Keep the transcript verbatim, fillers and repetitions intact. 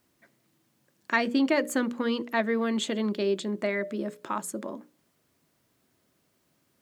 I think at some point everyone should engage in therapy if possible.